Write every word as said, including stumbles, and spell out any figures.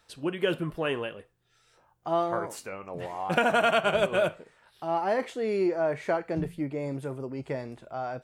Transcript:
So what have you guys been playing lately? Uh, Hearthstone a lot. uh, I actually uh, shotgunned a few games over the weekend. Uh,